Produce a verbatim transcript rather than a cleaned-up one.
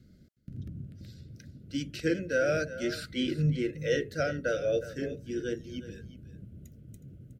Die Kinder gestehen den Eltern daraufhin ihre Liebe.